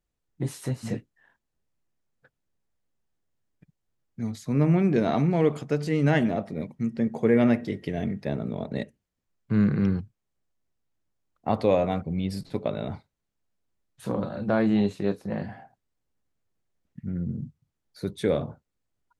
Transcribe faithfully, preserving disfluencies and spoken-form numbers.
エッセンシャル。でもそんなもんでな、あんま俺形にないなとね、本当にこれがなきゃいけないみたいなのはね。うんうん。あとはなんか水とかだな。そうだね。大事にしてるやつね。うん。そっちは。